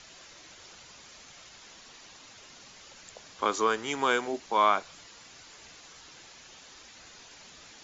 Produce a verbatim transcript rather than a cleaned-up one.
позвони моему папе